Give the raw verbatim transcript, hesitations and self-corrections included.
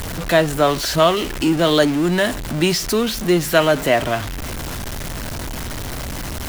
el cas del Sol i de la Lluna vistos des de la Terra.